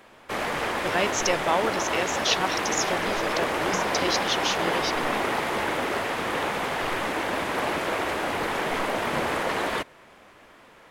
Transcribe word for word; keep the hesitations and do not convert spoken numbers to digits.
Bereits der Bau des ersten Schachtes verlief unter großen technischen Schwierigkeiten.